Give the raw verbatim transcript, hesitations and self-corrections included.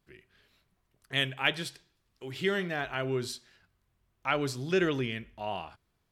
be. And I just, hearing that, I was, I was literally in awe.